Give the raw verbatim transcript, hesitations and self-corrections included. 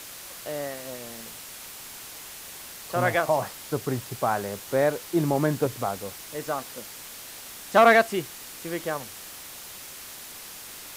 Eh... Ciao ragazzi. Host principale per il momento svago. Esatto. Ciao ragazzi, ci vediamo.